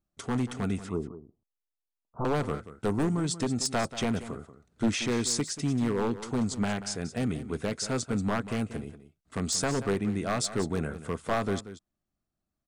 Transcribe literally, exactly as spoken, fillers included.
twenty twenty-three. However, the rumors didn't stop Jennifer, who shares sixteen-year-old twins Max and Emmy with ex-husband Marc Anthony, from celebrating the Oscar winner for Father's